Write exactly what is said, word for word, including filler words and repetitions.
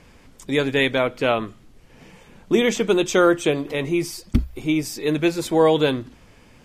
the other day about um, leadership in the church, and, and he's he's in the business world, and